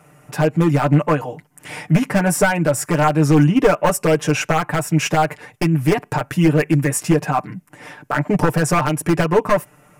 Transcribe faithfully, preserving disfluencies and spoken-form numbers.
anderthalb Milliarden Euro. Wie kann es sein, dass gerade solide ostdeutsche Sparkassen stark in Wertpapiere investiert haben? Bankenprofessor Hans-Peter Burkhoff